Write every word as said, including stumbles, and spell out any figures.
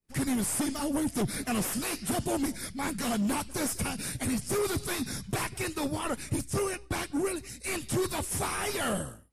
Couldn't even see my way through. And a snake jumped on me. My God, not this time. And he threw the thing back in the water. He threw it back really into the fire.